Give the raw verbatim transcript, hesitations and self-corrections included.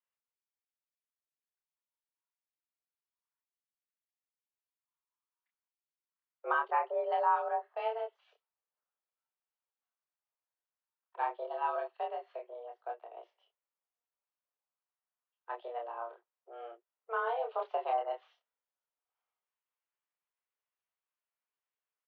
Ma tra Achille, Laura e Fedez? Tra Achille, Laura e Fedez chi ascolteresti? Achille, Laura. Mm. Ma io forse Fedez.